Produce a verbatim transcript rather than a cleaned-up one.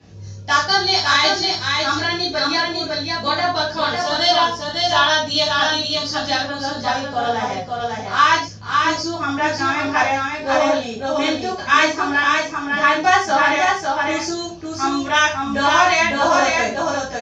ताकत ने आज ने आज हमरानी बलिया नी बलिया बड़ा पखंड सदेरा सदे सारा दिए सारा दिए सजाग सजाग करला है करला है आज आज सु हमरा गांव में घरे घरे किंतु आज हमरा आज हमरा धानबा शहर शहर सु हमरा डहर डहर डहर